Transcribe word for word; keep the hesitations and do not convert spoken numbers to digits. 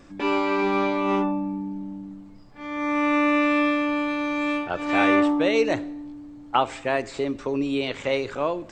Wat ga je spelen? Afscheidssymfonie in G groot?